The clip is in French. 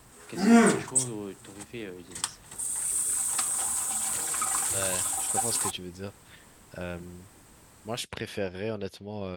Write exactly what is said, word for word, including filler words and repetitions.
Qu'est-ce que du coup t'aurais fait, euh, Denis? Ouais, je comprends ce que tu veux dire. Euh, moi, je préférerais honnêtement. Euh,